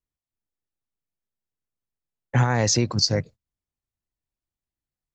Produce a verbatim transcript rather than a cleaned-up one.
हाँ ऐसे ही कुछ है।